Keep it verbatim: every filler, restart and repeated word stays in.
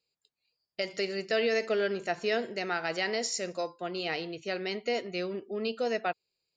El territorio de colonización de Magallanes se componía inicialmente de un único departamento.